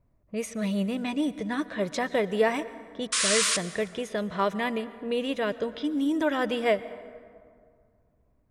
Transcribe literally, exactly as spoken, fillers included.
इस महीने मैंने इतना खर्चा कर दिया है कि कर्ज संकट की संभावना ने मेरी रातों की नींद उड़ा दी है।